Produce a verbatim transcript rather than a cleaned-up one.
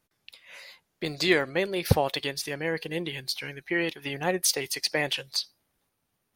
Bindir mainly fought against the American Indians during the period of the United States expansions.